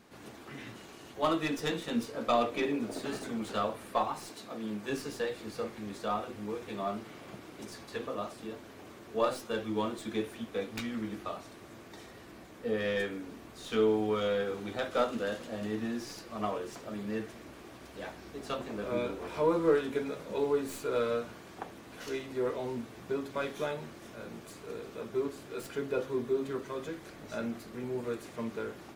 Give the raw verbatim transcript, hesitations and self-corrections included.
One of the intentions about getting the test tools out fast, I mean this is actually something we started working on in September last year, was that we wanted to get feedback really, really fast. Um, so uh, we have gotten that, and it is on our list. I mean, it, yeah, it's something that. Uh, we do. However, you can always uh, create your own build pipeline and uh, build a script that will build your project and remove it from there.